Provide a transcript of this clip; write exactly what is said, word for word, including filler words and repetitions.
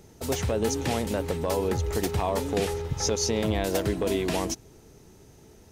Established by this point that the bow is pretty powerful, so seeing as everybody wants